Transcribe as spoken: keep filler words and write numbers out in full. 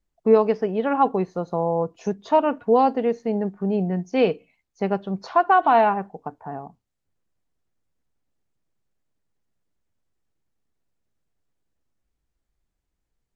구역에서 일을 하고 있어서 주차를 도와드릴 수 있는 분이 있는지 제가 좀 찾아봐야 할 것 같아요.